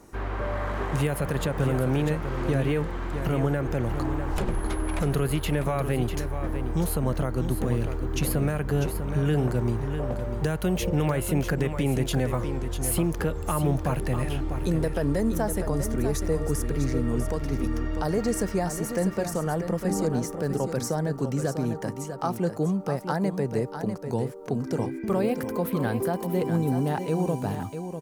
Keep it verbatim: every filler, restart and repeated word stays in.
Viața trecea pe lângă mine, iar eu rămâneam pe loc. Într-o zi cineva a venit, nu să mă tragă după el, ci să meargă lângă mine. De atunci nu mai simt că depind de cineva, simt că am un partener. Independența se construiește cu sprijinul potrivit. Alege să fii asistent personal profesionist pentru o persoană cu dizabilități. Află cum pe a n p d punct gov punct r o. Proiect cofinanțat de Uniunea Europeană.